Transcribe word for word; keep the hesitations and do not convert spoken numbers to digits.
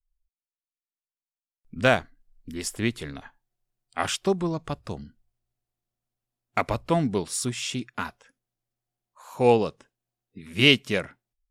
Да, действительно. А что было потом? А потом был сущий ад. Холод, ветер,